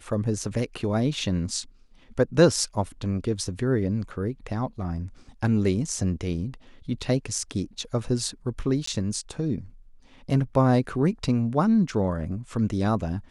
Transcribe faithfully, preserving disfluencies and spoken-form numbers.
from his evacuations, but this often gives a very incorrect outline, unless, indeed, you take a sketch of his repletions too, and by correcting one drawing from the other,